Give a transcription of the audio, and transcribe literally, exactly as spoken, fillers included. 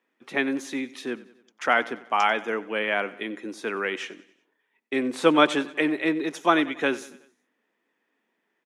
a tendency to try to buy their way out of inconsideration. In so much as, and, and it's funny because